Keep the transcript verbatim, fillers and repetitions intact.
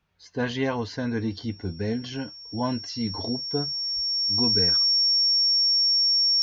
Stagiaire au sein de l'équipe belge Wanty Groupe Gobert.